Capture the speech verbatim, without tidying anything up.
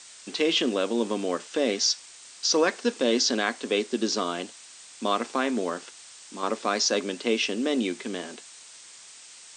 presentation level of a morph face, select the face and activate the Design, Modify Morph, Modify Segmentation menu command.